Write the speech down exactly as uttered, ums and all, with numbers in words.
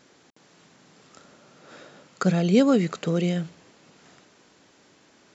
королева виктория